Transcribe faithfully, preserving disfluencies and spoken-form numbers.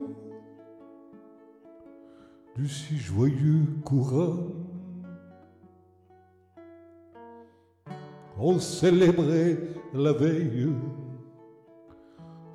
de si joyeux courant. On célébrait la veille